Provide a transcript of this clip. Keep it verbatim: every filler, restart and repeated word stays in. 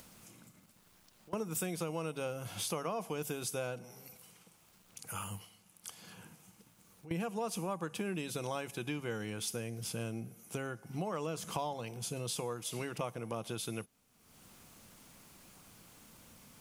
One of the things I wanted to start off with is that uh, we have lots of opportunities in life to do various things, and they're more or less callings in a sort, and we were talking about this in the